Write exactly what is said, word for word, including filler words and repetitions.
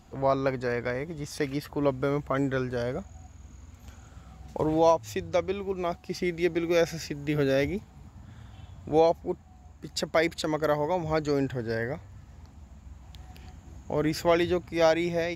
वाल लग जाएगा एक, जिससे कि इसको लब्बे में पानी डल जाएगा और वो आप सीधा बिल्कुल नाक की सीधी है बिल्कुल ऐसे सीधी हो जाएगी। वो आपको पीछे पाइप चमक रहा होगा वहाँ जॉइंट हो जाएगा। और इस वाली जो क्यारी है